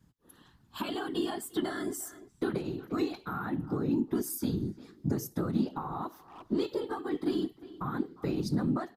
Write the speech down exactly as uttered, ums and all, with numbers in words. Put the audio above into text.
Hello dear students, today we are going to see the story of Little Bubble Tree on page number